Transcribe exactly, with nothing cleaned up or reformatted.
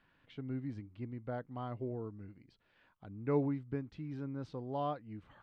action movies and give me back my horror movies. I know we've been teasing this a lot. You've